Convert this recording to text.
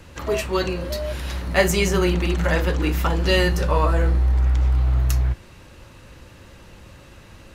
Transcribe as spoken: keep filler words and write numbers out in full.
which wouldn't as easily be privately funded or